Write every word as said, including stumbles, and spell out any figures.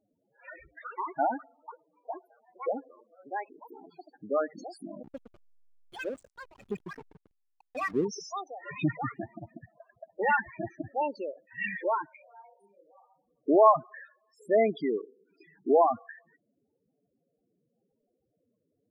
Huh? What? Dark snow. This? Walk. Thank you. Walk. Walk. Thank you. Walk.